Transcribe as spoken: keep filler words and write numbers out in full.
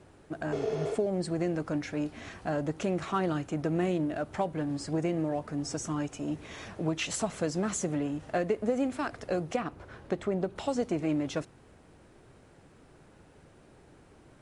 Um, reforms within the country, uh, the King highlighted the main uh, problems within Moroccan society, which suffers massively. Uh, th there's in fact a gap between the positive image of